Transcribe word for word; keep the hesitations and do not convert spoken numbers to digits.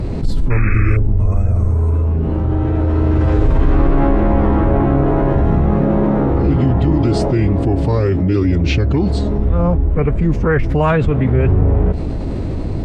It's from the Empire. Could you do this thing for five million shekels? No, but a few fresh flies would be good.